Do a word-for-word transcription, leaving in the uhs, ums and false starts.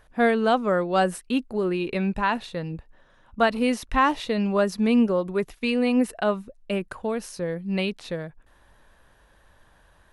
Her lover was equally impassioned, but his passion was mingled with feelings of a coarser nature.